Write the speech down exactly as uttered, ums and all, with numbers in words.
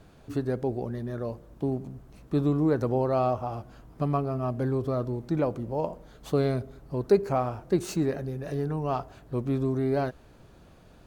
ဖြစ်တဲ့ပုံကိုအနေနဲ့တော့သူပြည်သူလူရဲ့သဘောထားဟာမမှန်ကန်ကန်ဘယ်လိုဆိုတာသူသိလောက်ပြီပေါ့ဆိုရင်ဟိုတိတ်ခါတိတ်ရှိတဲ့အနေနဲ့အရင်တော့ကလူပြည်သူတွေက